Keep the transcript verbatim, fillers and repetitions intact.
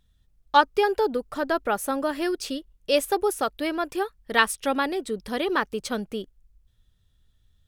ଅତ୍ୟନ୍ତ ଦୁଃଖଦ ପ୍ରସଙ୍ଗ ହେଉଛି, ଏସବୁ ସତ୍ତ୍ୱେ ମଧ୍ୟ ରାଷ୍ଟ୍ରମାନେ ଯୁଦ୍ଧରେ ମାତିଛନ୍ତି ।